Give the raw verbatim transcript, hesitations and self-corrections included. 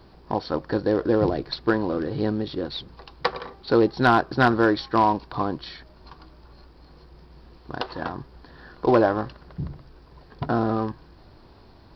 also, because they were, they were like spring-loaded. Him is just, so it's not, it's not a very strong punch. But, um, but whatever. Um,